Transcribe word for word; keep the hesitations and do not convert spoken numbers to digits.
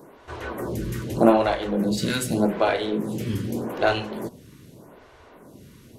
Orang-orang Indonesia sangat baik dan